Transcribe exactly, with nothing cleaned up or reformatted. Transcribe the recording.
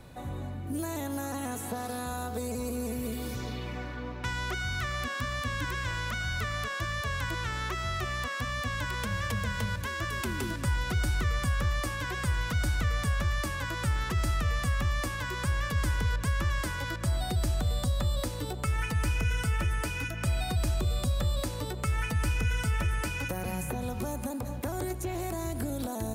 नैना शराबी